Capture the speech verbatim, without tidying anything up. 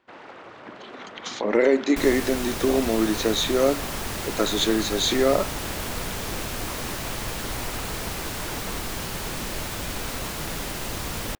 Horregatik egiten ditugu mobilizazioak eta sozializazioa